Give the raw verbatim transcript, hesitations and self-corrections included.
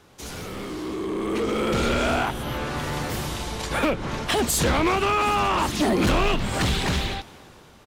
邪魔だ！